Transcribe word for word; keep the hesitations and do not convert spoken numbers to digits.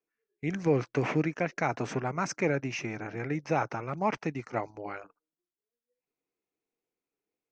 Il volto fu ricalcato sulla maschera di cera realizzata alla morte di Cromwell.